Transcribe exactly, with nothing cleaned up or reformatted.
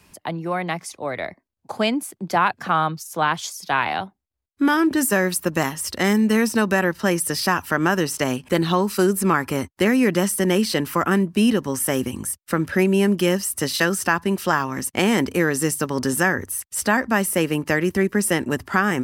on your next order. Quince.com slash style. Mom deserves the best, and there's no better place to shop for Mother's Day than Whole Foods Market. They're your destination for unbeatable savings, from premium gifts to show-stopping flowers and irresistible desserts. Start by saving thirty-three percent with Prime